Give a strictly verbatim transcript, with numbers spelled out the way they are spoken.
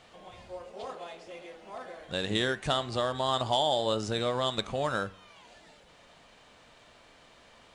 And here comes Armand Hall as they go around the corner.